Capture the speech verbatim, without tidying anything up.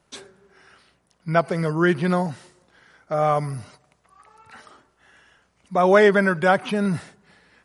Nothing original. Um, by way of introduction,